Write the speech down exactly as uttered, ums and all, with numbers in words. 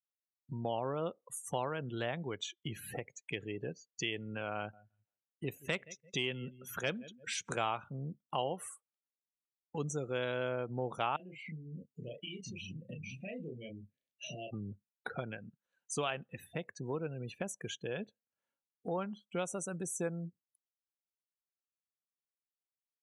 Moral Foreign Language Effekt geredet. Den äh, Effekt, den Fremdsprachen auf unsere moralischen oder ethischen Entscheidungen haben können. So ein Effekt wurde nämlich festgestellt und du hast das ein bisschen